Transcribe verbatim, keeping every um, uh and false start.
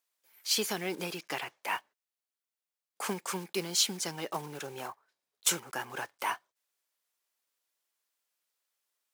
시선을 내리깔았다. 쿵쿵 뛰는 심장을 억누르며 준우가 물었다.